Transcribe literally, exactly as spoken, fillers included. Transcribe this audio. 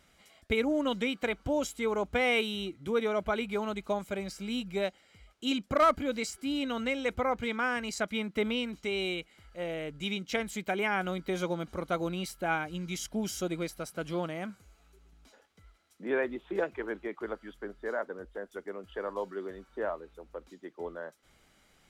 per uno dei tre posti europei, due di Europa League e uno di Conference League, il proprio destino nelle proprie mani sapientemente eh, di Vincenzo Italiano, inteso come protagonista indiscusso di questa stagione? Direi di sì, anche perché è quella più spensierata, nel senso che non c'era l'obbligo iniziale, siamo partiti con